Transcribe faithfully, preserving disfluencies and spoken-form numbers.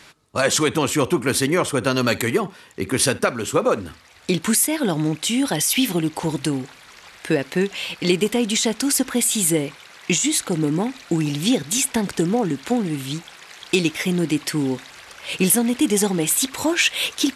Ouais, souhaitons surtout que le Seigneur soit un homme accueillant et que sa table soit bonne. Ils poussèrent leur monture à suivre le cours d'eau. Peu à peu, les détails du château se précisaient, jusqu'au moment où ils virent distinctement le pont-levis et les créneaux des tours. Ils en étaient désormais si proches qu'ils